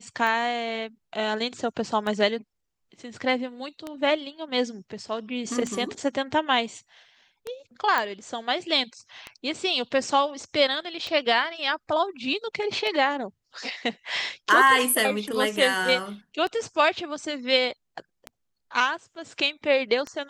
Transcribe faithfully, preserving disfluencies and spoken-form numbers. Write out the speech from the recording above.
K é, é, além de ser o pessoal mais velho, se inscreve muito velhinho mesmo, pessoal de sessenta, Uhum. setenta a mais. E, claro, eles são mais lentos. E assim, o pessoal esperando eles chegarem e aplaudindo que eles chegaram. Que outro Ah, isso é esporte muito você vê? legal. Que outro esporte você vê, aspas, quem perdeu sendo